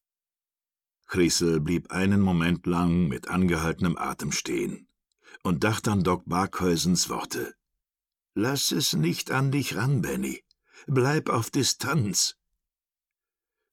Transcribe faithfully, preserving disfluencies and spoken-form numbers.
Chrysler blieb einen Moment lang mit angehaltenem Atem stehen und dachte an Doc Barkhuisens Worte. »Lass es nicht an dich ran, Benny. Bleib auf Distanz.«